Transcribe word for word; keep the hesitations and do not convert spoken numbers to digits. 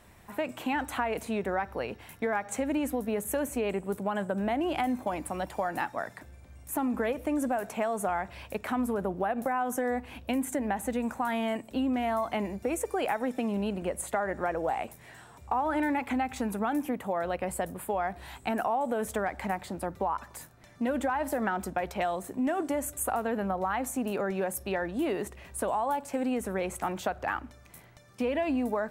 Traffic can't tie it to you directly. Your activities will be associated with one of the many endpoints on the Tor network. Some great things about Tails are it comes with a web browser, instant messaging client, email, and basically everything you need to get started right away. All internet connections run through Tor, like I said before, and all those direct connections are blocked. No drives are mounted by Tails, no disks other than the live C D or U S B are used, so all activity is erased on shutdown. Data you work